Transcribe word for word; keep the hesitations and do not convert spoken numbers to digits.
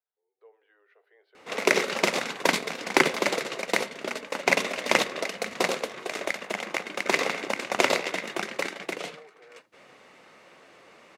De djur som finns i...